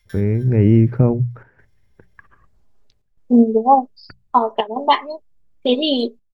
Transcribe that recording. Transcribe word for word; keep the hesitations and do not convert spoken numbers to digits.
với nghề y không? Ừ, đúng rồi. Ờ, cảm ơn bạn nhé. Thế thì